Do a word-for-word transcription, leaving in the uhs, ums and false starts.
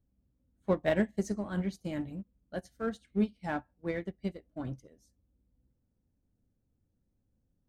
For better physical understanding, let's first recap where the pivot point is.